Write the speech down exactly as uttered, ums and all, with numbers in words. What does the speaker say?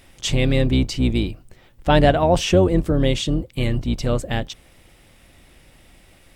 Chamamv T V. Find out all show information and details at